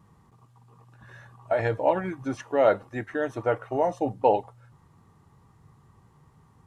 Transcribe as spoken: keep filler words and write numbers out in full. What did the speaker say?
I have already described the appearance of that colossal bulk